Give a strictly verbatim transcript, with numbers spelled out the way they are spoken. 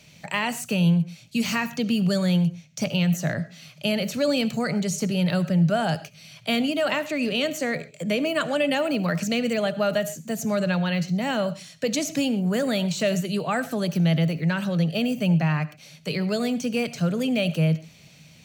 asking, you have to be willing to answer. And it's really important just to be an open book. And, you know, after you answer, they may not want to know anymore because maybe they're like, well, that's that's more than I wanted to know. But just being willing shows that you are fully committed, that you're not holding anything back, that you're willing to get totally naked